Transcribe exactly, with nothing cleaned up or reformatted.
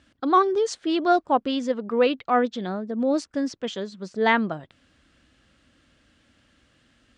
Among these feeble copies of a great original, the most conspicuous was Lambert.